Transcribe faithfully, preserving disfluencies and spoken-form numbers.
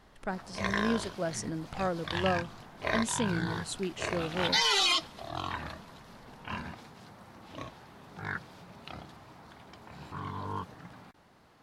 practicing a music lesson in the parlor below, and singing in a sweet, shrill voice.